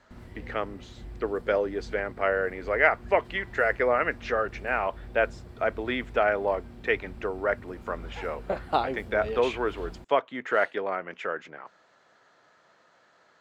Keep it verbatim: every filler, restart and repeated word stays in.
becomes the rebellious vampire, and he's like, ah, fuck you, Dracula, I'm in charge now. That's, I believe, dialogue taken directly from the show. I, I think that wish. Those were his words. Fuck you, Dracula, I'm in charge now.